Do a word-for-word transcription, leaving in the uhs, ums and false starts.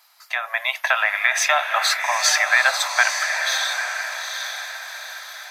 que administra la Iglesia los considera superfluos.